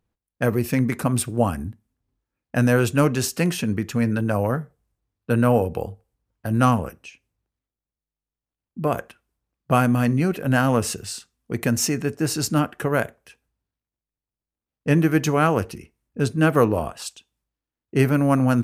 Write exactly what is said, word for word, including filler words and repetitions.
Everything becomes one, and there is no distinction between the knower, the knowable, and knowledge. But by minute analysis, we can see that this is not correct. Individuality is never lost, even when one